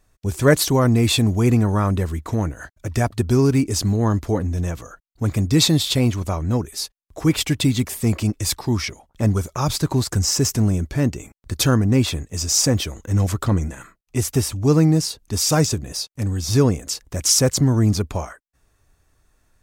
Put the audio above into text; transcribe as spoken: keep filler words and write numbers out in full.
With threats to our nation waiting around every corner, adaptability is more important than ever. When conditions change without notice, quick strategic thinking is crucial. And with obstacles consistently impending, determination is essential in overcoming them. It's this willingness, decisiveness, and resilience that sets Marines apart.